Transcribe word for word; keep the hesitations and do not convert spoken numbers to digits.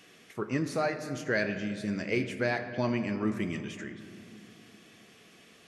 for insights and strategies in the H V A C, plumbing, and roofing industries.